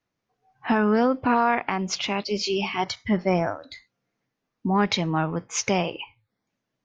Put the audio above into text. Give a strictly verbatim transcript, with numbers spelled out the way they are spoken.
Her willpower and strategy had prevailed; Mortimer would stay.